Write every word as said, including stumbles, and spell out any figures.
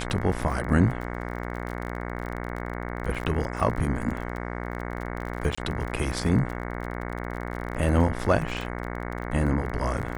vegetable fibrin, vegetable albumin, vegetable casein, animal flesh, animal blood,